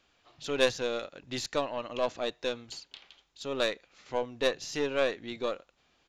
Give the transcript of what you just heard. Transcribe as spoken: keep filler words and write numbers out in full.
so there's a discount on a lot of items. So like from that sale right, we got